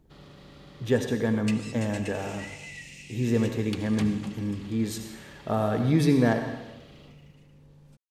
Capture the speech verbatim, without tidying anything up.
Jester Gundam, and uh, he's imitating him, and, and he's uh, using that